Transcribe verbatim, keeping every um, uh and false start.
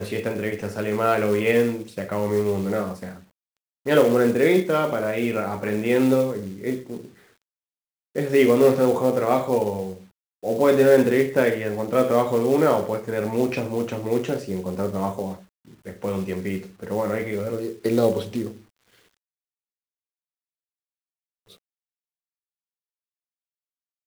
si esta entrevista sale mal o bien, se acabó mi mundo, no, o sea, míralo como una entrevista para ir aprendiendo. Y es, es así, cuando uno está buscando trabajo, o puede tener una entrevista y encontrar trabajo alguna, o puedes tener muchas, muchas, muchas y encontrar trabajo después de un tiempito. Pero bueno, hay que ver el lado positivo.